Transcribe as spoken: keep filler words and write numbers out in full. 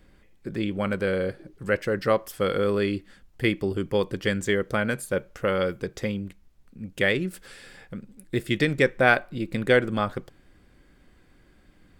the one of the retro drops for early people who bought the Gen Zero planets that uh, the team gave. Um, if you didn't get that, you can go to the market.